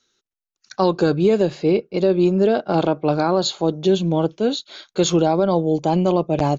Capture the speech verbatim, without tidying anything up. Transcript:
El que havia de fer era vindre a arreplegar les fotges mortes que suraven al voltant de la parada.